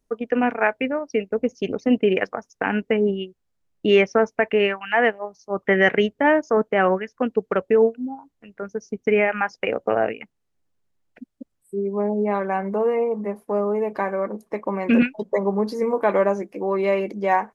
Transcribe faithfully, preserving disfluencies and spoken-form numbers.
poquito más rápido, siento que sí lo sentirías bastante y, y eso hasta que una de dos, o te derritas o te ahogues con tu propio humo, entonces sí sería más feo todavía. Y bueno, y hablando de, de fuego y de calor, te comento Ujú. que tengo muchísimo calor, así que voy a ir ya